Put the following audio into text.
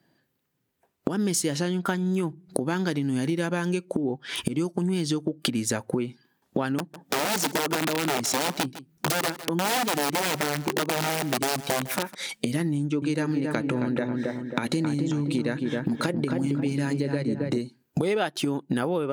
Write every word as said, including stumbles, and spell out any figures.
Wammesi yasanyuka nnyo kubanga lino yalirabanga ekkubo ery'okunyweza okukkiriza kwe. Wano owazi gwagamba Wammesi nti ddala oŋŋondera eri abantu bagambire nti nfa era ne njogeramu ne Katonda ate ne nzuukira mukadde mwe mbeera njagalidde. Bwe batyo nabo